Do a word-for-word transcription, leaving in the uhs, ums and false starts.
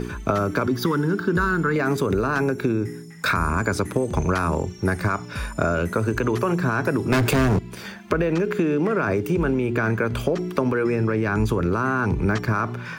กับอีกส่วนหนึ่งก็คือด้านระยางส่วนล่างก็คือขากับสะโพกของเรานะครับก็คือกระดูกต้นขากระดูกหน้าแข้งประเด็นก็คือเมื่อไหร่ที่มันมีการกระทบตรงบริเวณระยางส่วนล่างนะครับ